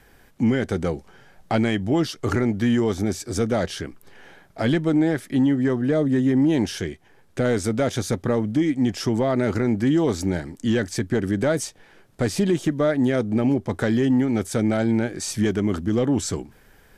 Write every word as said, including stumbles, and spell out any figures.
метадаў, а найбольш грандыёзнасць задачы. Але бэ эн эф і не ўяўляў яе меншай. Тая задача сапраўды нечувана грандыёзная, і, як цяпер відаць, па сіле хіба не аднаму пакаленню нацыянальна сведамых беларусаў.